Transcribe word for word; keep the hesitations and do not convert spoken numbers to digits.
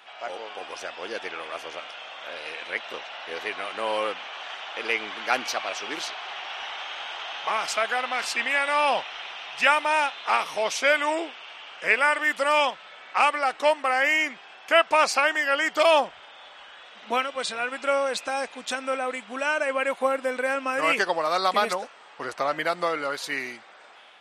O poco se apoya, tiene los brazos eh, rectos. Es decir, no, no le engancha para subirse. Va a sacar Maximiano. Llama a Joselu. El árbitro habla con Brahim. ¿Qué pasa ahí, Miguelito? Bueno, pues el árbitro está escuchando el auricular. Hay varios jugadores del Real Madrid. No, es que como le dan la mano, está... pues estará mirando a ver si...